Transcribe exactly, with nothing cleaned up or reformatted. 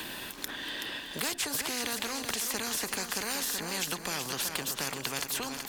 Гатчинский аэродром простирался как раз между Павловским старым дворцом